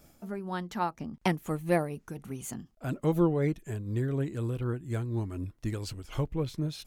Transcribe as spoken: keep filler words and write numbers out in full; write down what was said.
Everyone talking, and for very good reason. An overweight and nearly illiterate young woman deals with hopelessness,